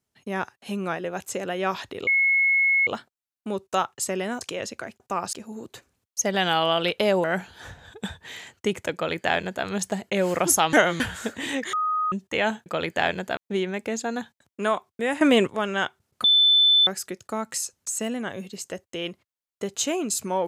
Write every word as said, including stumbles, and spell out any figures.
ja hengailivat siellä jahdilla. Mutta Selena kielsi kaikki taaskin huhut. Selenalla oli euro. TikTok oli täynnä tämmöistä eurosummer-konttia, joka oli täynnä viime kesänä. No myöhemmin vuonna kaksituhattakaksikymmentäkaksi Selena yhdistettiin The Chainsmokers